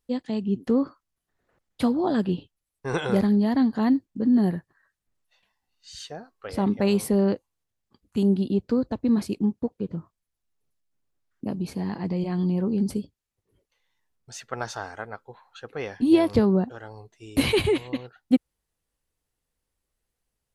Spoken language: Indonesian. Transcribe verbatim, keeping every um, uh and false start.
Ya kayak gitu. Cowok lagi. Jarang-jarang kan? Bener. Siapa ya Sampai yang setinggi itu tapi masih empuk gitu. Nggak bisa ada yang niruin sih. masih penasaran aku? Siapa ya Iya yang coba. orang timur?